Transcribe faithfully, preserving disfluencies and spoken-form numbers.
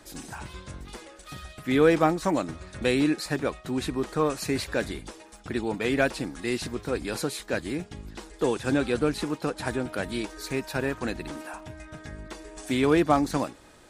있습니다. 브이오에이 방송은 매일 새벽 두 시부터 세 시까지, 그리고 매일 아침 네 시부터 여섯 시까지, 또 저녁 여덟 시부터 자정까지 세 차례 보내드립니다. 브이오에이 방송은